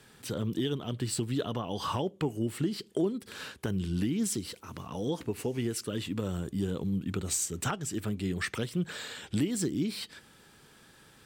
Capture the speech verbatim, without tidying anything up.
ehrenamtlich sowie aber auch hauptberuflich. Und dann lese ich aber auch, bevor wir jetzt gleich über, ihr, um, über das Tagesevangelium sprechen, lese ich